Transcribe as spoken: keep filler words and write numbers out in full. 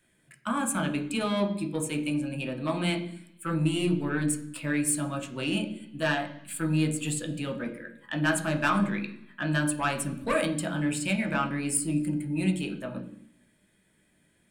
Ah, it's not a big deal. People say things in the heat of the moment. For me, words carry so much weight that for me, it's just a deal breaker. And that's my boundary. And that's why it's important to understand your boundaries so you can communicate with them with